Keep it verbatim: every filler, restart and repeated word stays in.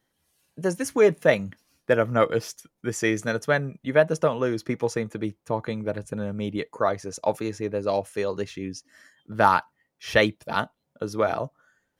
there's this weird thing that I've noticed this season, and it's when Juventus don't lose, people seem to be talking that it's an immediate crisis. Obviously, there's off-field issues that shape that as well.